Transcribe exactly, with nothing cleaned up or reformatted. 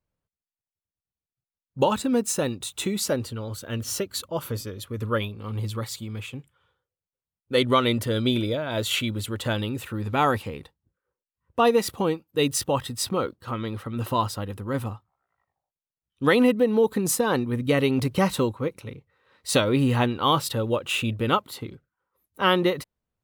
Bartham had sent two sentinels and six officers with Rain on his rescue mission. They'd run into Amelia as she was returning through the barricade. By this point, they'd spotted smoke coming from the far side of the river. Rain had been more concerned with getting to Kettle quickly, so he hadn't asked her what she'd been up to, and it